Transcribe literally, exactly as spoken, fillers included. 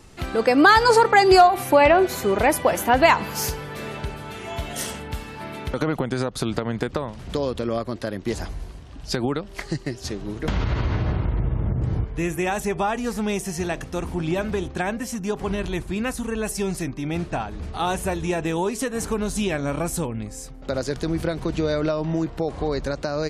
Lo que más nos sorprendió fueron sus respuestas. Veamos. Quiero que me cuentes absolutamente todo. Todo te lo voy a contar, empieza. ¿Seguro? ¿Seguro? Desde hace varios meses el actor Julián Beltrán decidió ponerle fin a su relación sentimental. Hasta el día de hoy se desconocían las razones. Para serte muy franco, yo he hablado muy poco, he tratado de